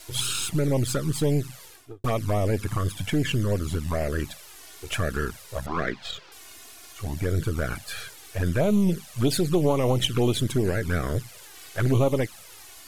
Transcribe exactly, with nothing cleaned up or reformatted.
minimum sentencing does not violate the Constitution, nor does it violate the Charter of Rights. So we'll get into that. And then this is the one I want you to listen to right now. And we'll have an